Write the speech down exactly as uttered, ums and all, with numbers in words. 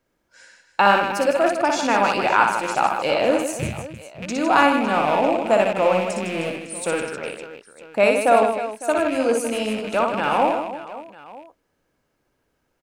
Um, so the first question I want you to ask yourself is, do I know that I'm going to need surgery? Okay, so some of you listening don't know.